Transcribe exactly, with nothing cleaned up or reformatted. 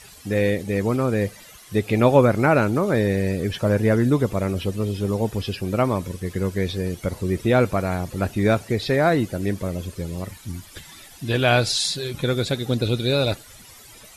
de, de bueno, de, de que no gobernaran, ¿no? Eh, Euskal Herria Bildu, que para nosotros desde luego pues es un drama, porque creo que es eh, perjudicial para la ciudad que sea y también para la sociedad navarra. De las, eh, creo que saqué cuentas otro día, de las